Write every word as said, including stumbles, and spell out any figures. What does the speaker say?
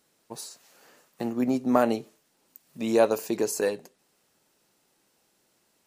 "And we need money," the other figure said.